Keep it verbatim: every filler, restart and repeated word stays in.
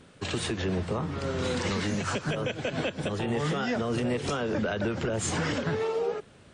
Tout ce que j'aimais pas, dans une, dans, dans une F un, dans une F un à deux places.